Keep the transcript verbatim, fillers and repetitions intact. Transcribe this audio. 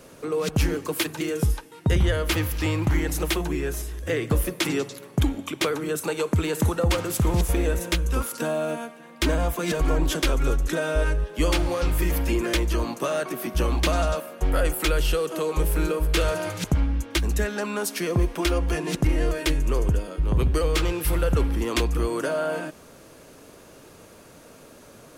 Low a jerk off for days. Yeah, yeah, fifteen grades, not for waste. Hey, go for tape. Two clip a race, now your place. Coulda what the screw face. Tough talk. Now for your gunshot a blood clot. Yo, one fifteen, I jump out if you jump off. Rifle a shout out, me full of that. And tell them no straight, we pull up any day with it. No, that, no. Me browning full of dopey, I'm a proud eye.